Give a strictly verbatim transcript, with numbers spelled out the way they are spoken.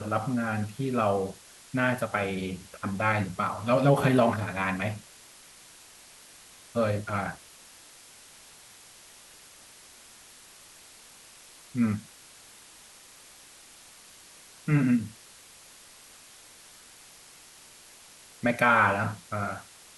รับงานที่เราน่าจะไปทำได้หรือเปล่าแล้วเราเคยลองหางานไหมเคยอ่าอืมอืมอืมไม่กล้าแล้วอ่า